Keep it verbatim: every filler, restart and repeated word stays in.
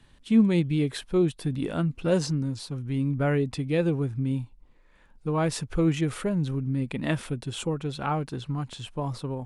You may be exposed to the unpleasantness of being buried together with me, though I suppose your friends would make an effort to sort us out as much as possible.